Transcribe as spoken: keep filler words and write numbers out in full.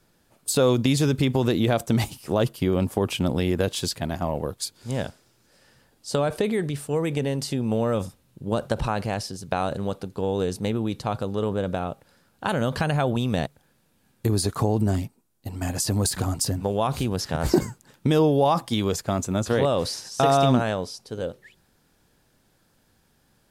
So these are the people that you have to make like you, unfortunately. That's just kind of how it works. Yeah. So I figured before we get into more of what the podcast is about and what the goal is, maybe we talk a little bit about, I don't know, kind of how we met. It was a cold night in Madison, Wisconsin. Milwaukee, Wisconsin. Milwaukee, Wisconsin. That's right. Close. sixty um, miles to the...